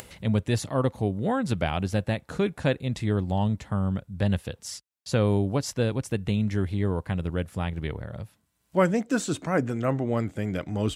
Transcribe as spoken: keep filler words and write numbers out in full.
And what this article warns about is that that could cut into your long-term benefits. So what's the what's the danger here, or kind of the red flag to be aware of? Well, I think this is probably the number one thing that most